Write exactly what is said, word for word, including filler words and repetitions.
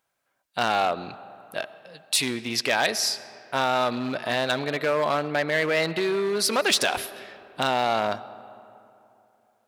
um, uh, to these guys, um, and I'm gonna go on my merry way and do some other stuff. Uh,